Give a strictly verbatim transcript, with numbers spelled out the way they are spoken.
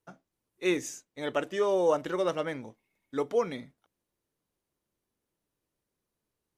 es, en el partido anterior contra Flamengo, lo pone